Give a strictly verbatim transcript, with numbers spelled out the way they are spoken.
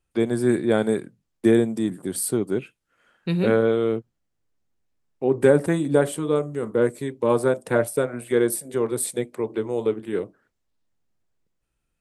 Denizi yani derin değildir, sığdır. Hı hı. Ee, O deltayı ilaçlıyorlar mı bilmiyorum. Belki bazen tersten rüzgar esince orada sinek problemi olabiliyor.